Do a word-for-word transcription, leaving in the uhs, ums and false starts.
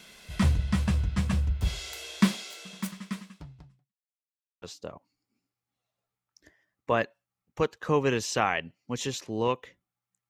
Though. But put COVID aside. Let's just look